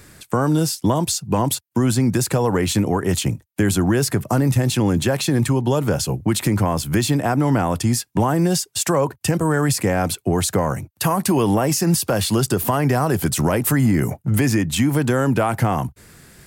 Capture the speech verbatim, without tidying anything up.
Firmness, lumps, bumps, bruising, discoloration, or itching. There's a risk of unintentional injection into a blood vessel, which can cause vision abnormalities, blindness, stroke, temporary scabs, or scarring. Talk to a licensed specialist to find out if it's right for you. Visit Juvederm dot com.